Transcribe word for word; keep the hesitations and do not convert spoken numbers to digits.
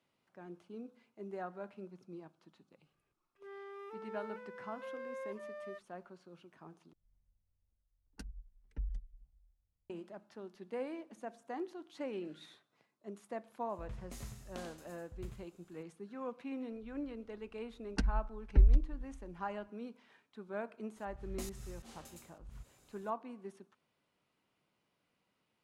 Afghan team, and they are working with me up to today. We developed a culturally sensitive psychosocial counseling. Up till today, a substantial change and step forward has uh, uh, been taken place. The European Union delegation in Kabul came into this and hired me to work inside the Ministry of Public Health, to lobby this approach.